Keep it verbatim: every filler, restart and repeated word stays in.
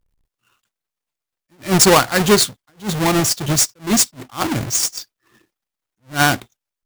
And so I, I just I just want us to just at least be honest that